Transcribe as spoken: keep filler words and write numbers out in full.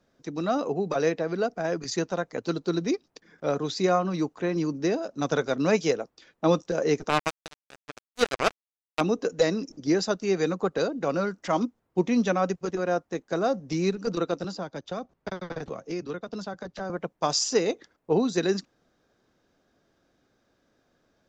තිබුණා ඔහු බලයට ඇවිල්ලා පැය විසිහතරක් ඇතුළතදී රුසියානු යුක්‍රේන යුද්ධය නතර කරනවායි කියලා. නමුත් ඒක නමුත් දැන් ගිය සතියේ වෙනකොට ඩොනල්ඩ් ට්‍රම්ප් පුටින් ජනාධිපතිවරයාත් එක්කලා දීර්ඝ දුරකථන සාකච්ඡාවක් පැවැත්වුවා. ඒ දුරකථන සාකච්ඡාවට පස්සේ ඔහු සෙලෙන්ස්කී